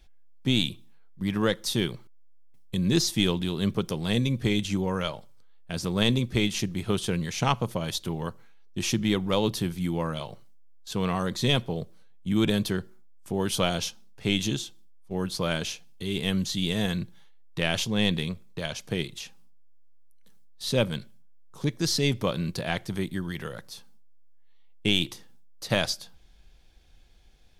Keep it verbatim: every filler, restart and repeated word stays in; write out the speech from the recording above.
B. Redirect to. In this field, you'll input the landing page U R L. As the landing page should be hosted on your Shopify store, there should be a relative U R L. So in our example, you would enter forward slash pages forward slash AMZN dash landing dash page. seven. Click the Save button to activate your redirect. eight. Test.